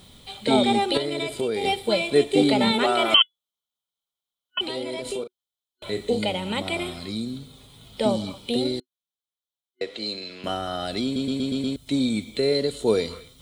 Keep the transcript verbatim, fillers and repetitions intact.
Tigre fue, fue, de Timarín. Ucaramácara, Topín, de Timarín, títere fue.